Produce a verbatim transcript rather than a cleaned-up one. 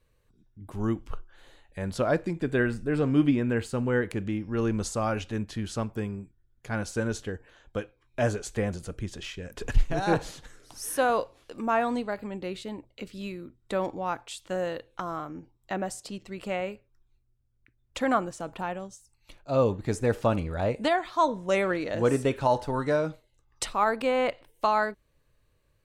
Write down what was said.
group. And so I think that there's there's a movie in there somewhere. It could be really massaged into something kind of sinister, but as it stands, it's a piece of shit. So my only recommendation, if you don't watch the um, M S T three K, turn on the subtitles. Oh, because they're funny, right? They're hilarious. What did they call Torgo? Target Far